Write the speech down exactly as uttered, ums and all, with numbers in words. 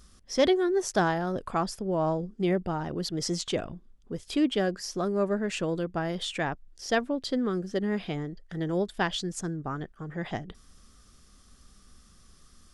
Sitting on the stile that crossed the wall nearby was Missus Joe, with two jugs slung over her shoulder by a strap, several tin mugs in her hand, and an old-fashioned sunbonnet on her head.